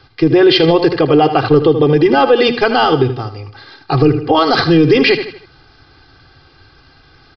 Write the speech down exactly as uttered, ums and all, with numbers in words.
כדי לשנות את קבלת ההחלטות במדינה ולהיכנע הרבה פעמים. אבל פה אנחנו יודעים ש...